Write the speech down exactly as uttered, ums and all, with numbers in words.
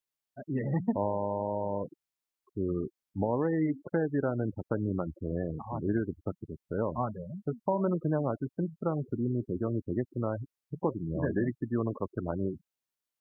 예. 어, 그, 머레이 크랩이라는 작가님한테 아, 의뢰를 부탁드렸어요. 아, 네. 그래서 처음에는 그냥 아주 심플한 그림이 배경이 되겠구나 했거든요. 네. 뮤직비디오는 그렇게 많이